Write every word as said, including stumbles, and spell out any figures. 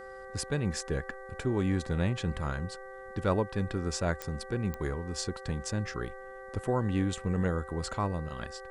The spinning stick, a tool used in ancient times, developed into the Saxon spinning wheel of the sixteenth century, the form used when America was colonized.